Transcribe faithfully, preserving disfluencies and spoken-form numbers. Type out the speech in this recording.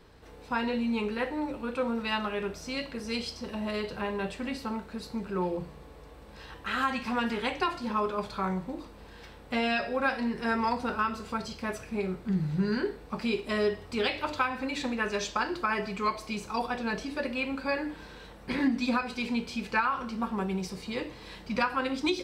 Feine Linien glätten, Rötungen werden reduziert, Gesicht erhält einen natürlich sonnenküssten Glow. Ah, die kann man direkt auf die Haut auftragen. Huch. Äh, oder in äh, morgens und abends Feuchtigkeitscreme. Mhm. Okay, äh, direkt auftragen finde ich schon wieder sehr spannend, weil die Drops, die es auch alternativ geben können, die habe ich definitiv da und die machen bei mir nicht so viel. Die darf man nämlich nicht